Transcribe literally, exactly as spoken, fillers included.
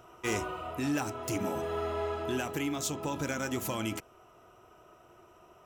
E L'attimo, la prima soap opera radiofonica